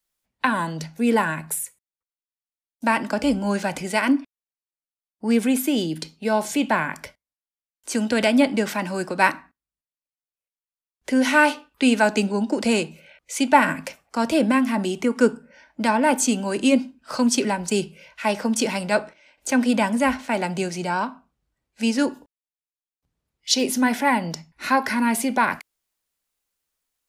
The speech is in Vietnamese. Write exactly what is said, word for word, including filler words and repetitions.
and relax. Bạn có thể ngồi và thư giãn. We've received your feedback. Chúng tôi đã nhận được phản hồi của bạn. Thứ hai, tùy vào tình huống cụ thể, feedback có thể mang hàm ý tiêu cực, đó là chỉ ngồi yên, không chịu làm gì hay không chịu hành động, trong khi đáng ra phải làm điều gì đó. Ví dụ, She's my friend, how can I sit back?